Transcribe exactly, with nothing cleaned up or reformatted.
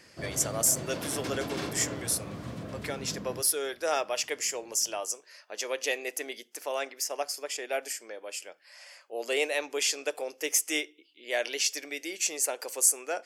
Ya insan aslında düz olarak onu düşünmüyorsun. Bakıyorsun işte babası öldü, ha başka bir şey olması lazım. Acaba cennete mi gitti falan gibi salak salak şeyler düşünmeye başlıyor. Olayın en başında konteksti yerleştirmediği için insan kafasında